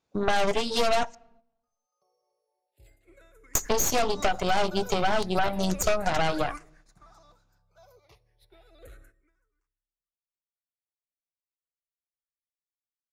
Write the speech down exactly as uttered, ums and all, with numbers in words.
Madrilera espezialitatea egitera joan nintzen garaia.